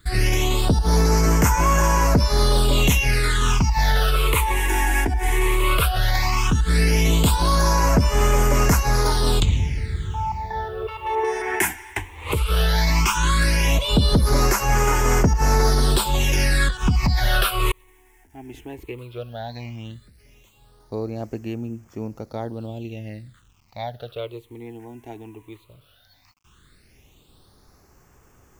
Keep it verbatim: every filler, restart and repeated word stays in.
हम smash gaming zone में आ गए हैं और यहाँ पे गेमिंग जोन का कार्ड बनवा लिया है। कार्ड का charges minimum one thousand rupees है।